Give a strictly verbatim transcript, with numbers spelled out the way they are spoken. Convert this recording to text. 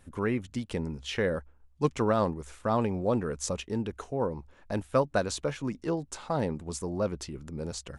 grave deacon in the chair, looked around with frowning wonder at such indecorum, and felt that especially ill-timed was the levity of the minister.